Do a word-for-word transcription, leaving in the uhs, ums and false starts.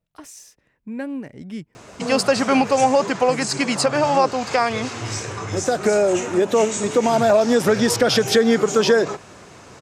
Viděl jste, že by mu to mohlo typologicky více vyhovovat to utkání? No tak je to, my to máme hlavně z hlediska šetření, protože